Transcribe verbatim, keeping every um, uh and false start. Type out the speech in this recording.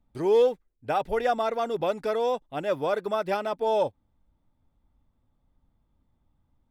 ધ્રુવ, ડાફોડિયા મારવાનું બંધ કરો અને વર્ગમાં ધ્યાન આપો!